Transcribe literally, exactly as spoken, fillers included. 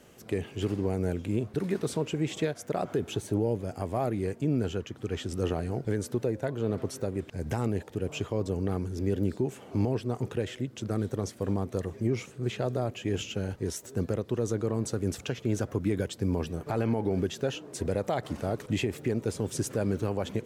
źródła energii. Drugie to są oczywiście straty przesyłowe, awarie, inne rzeczy, które się zdarzają. Więc tutaj także na podstawie danych, które przychodzą nam z mierników, można określić, czy dany transformator już wysiada, czy jeszcze jest temperatura za gorąca, więc wcześniej zapobiegać tym można. Ale mogą być też cyberataki, tak? Dzisiaj wpięte są w systemy to właśnie